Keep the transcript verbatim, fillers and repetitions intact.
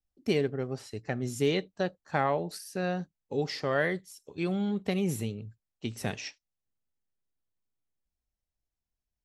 inteiro pra você. Camiseta, calça ou shorts e um tênisinho. O que que você acha?